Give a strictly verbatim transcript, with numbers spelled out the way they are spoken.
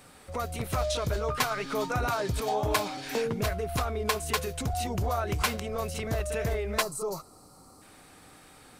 Quanti in faccia ve lo carico dall'alto. Merda infami, non siete tutti uguali, quindi non ti metterei in mezzo.